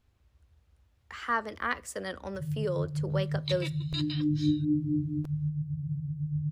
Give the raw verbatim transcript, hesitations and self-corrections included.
have an accident on the field to wake up those